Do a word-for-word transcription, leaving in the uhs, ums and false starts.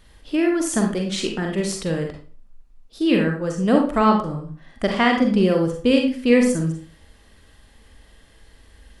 Here was something she understood. Here was no problem that had to deal with big, fearsome